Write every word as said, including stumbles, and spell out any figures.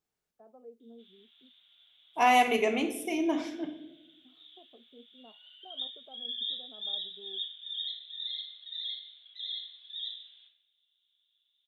Cada lei que não existe. Ai, amiga, me ensina. Vou te ensinar. Não, mas tu tá vendo que tudo é na base do...